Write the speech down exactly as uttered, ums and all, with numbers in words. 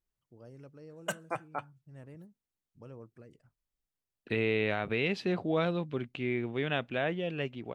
¿Jugáis en la playa voleibol así en arena? Voleibol playa. Eh, a veces he jugado porque voy a una playa en la que igual